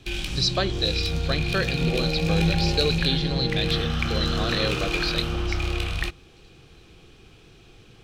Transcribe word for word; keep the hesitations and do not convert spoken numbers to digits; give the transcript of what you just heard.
Despite this, Frankfurt and Lawrenceburg are still occasionally mentioned during on-air weather segments.